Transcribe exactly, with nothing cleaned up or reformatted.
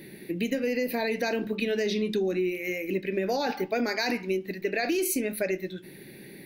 vi dovete fare aiutare un pochino dai genitori le prime volte, poi magari diventerete bravissimi e farete tutto.